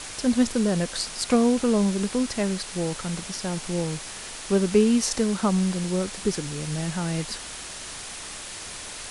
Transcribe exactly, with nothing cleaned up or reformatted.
and Mister Lennox strolled along the little terraced walk under the south wall, where the bees still hummed and worked busily in their hives.